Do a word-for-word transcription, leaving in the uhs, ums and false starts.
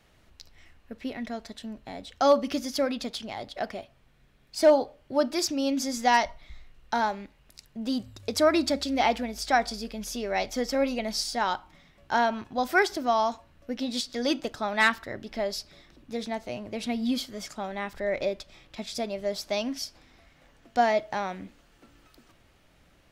Repeat until touching edge. Oh, because it's already touching edge. Okay. So what this means is that um, the it's already touching the edge when it starts, as you can see, right? So it's already going to stop. Um, well, first of all, we can just delete the clone after, because there's nothing, there's no use for this clone after it touches any of those things. But um,